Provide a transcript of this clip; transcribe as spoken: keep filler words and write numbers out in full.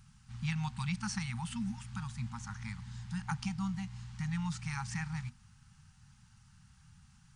Y el motorista se llevó su bus, pero sin pasajeros. Entonces, aquí es donde tenemos que hacer revisión.